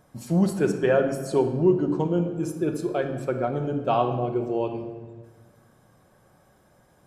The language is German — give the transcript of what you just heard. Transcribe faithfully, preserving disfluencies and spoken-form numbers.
Am Fuß des Berges zur Ruhe gekommen, ist er zu einem vergangenen Dharma geworden.